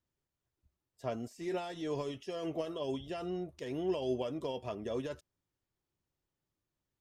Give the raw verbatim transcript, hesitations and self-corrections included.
陳師奶要去將軍澳欣景路搵個朋友一